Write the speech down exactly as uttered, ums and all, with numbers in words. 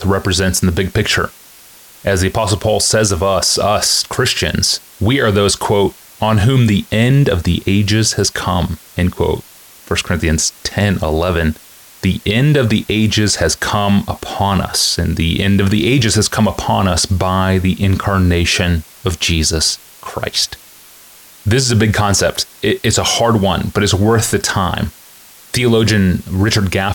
represents in the big picture. As the Apostle Paul says of us, us Christians, we are those, quote, on whom the end of the ages has come, end quote. First Corinthians ten eleven. The end of the ages has come upon us, and the end of the ages has come upon us by the incarnation of Jesus Christ. This is a big concept. It's a hard one, but it's worth the time. Theologian Richard Gaffney